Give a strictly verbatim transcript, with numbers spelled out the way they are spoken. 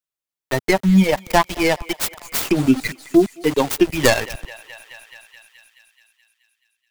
La dernière carrière d'extraction de tuffeau est dans ce village.